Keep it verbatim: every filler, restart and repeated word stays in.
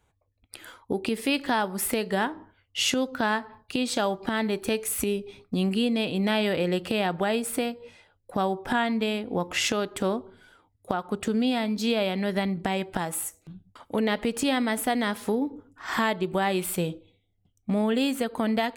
Ukifika Busega, shuka kisha upande teksi nyingine inayoelekea Bwaise kwa upande wa kushoto kwa kutumia njia ya Northern Bypass. Unapitia Masanafu hadi Bwaise. Muulize kondakta